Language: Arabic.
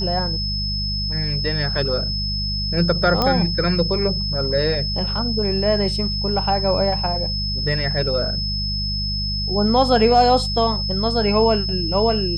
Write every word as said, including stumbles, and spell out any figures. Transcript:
يعني. امم الدنيا حلوة. وانت بتعرف تعمل اه، الكلام ده كله ولا ايه؟ الحمد لله دايسين في كل حاجة وأي حاجة. الدنيا حلوة يعني. والنظري بقى يا اسطى، النظري هو ال... هو